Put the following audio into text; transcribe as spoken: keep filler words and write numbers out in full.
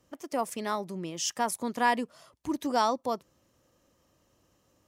até ao final do mês. Caso contrário, Portugal pode